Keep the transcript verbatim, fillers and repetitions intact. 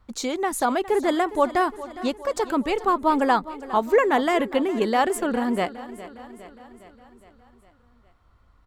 நான் சமைக்கிறதெல்லாம் போட்டா எக்கச்சக்கம் பேர் பாப்பாங்களாம். அவ்ளோ நல்லா இருக்குன்னு எல்லாரும் சொல்றாங்க.